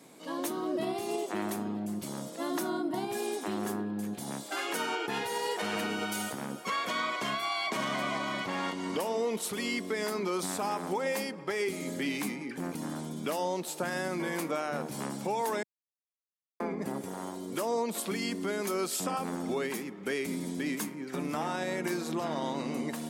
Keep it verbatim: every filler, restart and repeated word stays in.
Come on, baby. Come on, baby. Come on, baby. Don't sleep in the subway, baby. Don't stand in that pouring. Don't sleep in the subway, baby. The night is long.